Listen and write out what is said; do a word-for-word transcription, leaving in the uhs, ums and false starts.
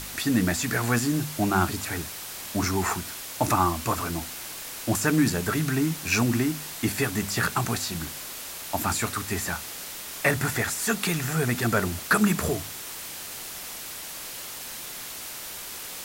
Pin et ma super voisine, on a un rituel. On joue au foot. Enfin, pas vraiment. On s'amuse à dribbler, jongler et faire des tirs impossibles. Enfin, surtout Tessa. Elle peut faire ce qu'elle veut avec un ballon, comme les pros.